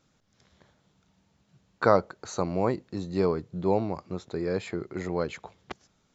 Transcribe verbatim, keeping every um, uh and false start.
как самой сделать дома настоящую жвачку